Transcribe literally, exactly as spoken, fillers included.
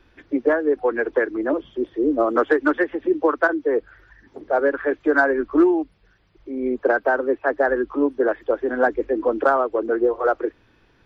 de poner términos, sí, sí, no, no sé, no sé si es importante saber gestionar el club y tratar de sacar el club de la situación en la que se encontraba cuando él llegó a la presidencia